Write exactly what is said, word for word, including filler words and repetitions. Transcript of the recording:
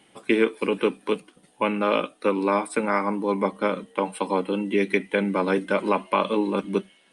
киһи урутуппут, уонна тыллаах сыҥааҕын буолбакка тоҥсоҕотун диэкиттэн балай да лаппа ылларбыт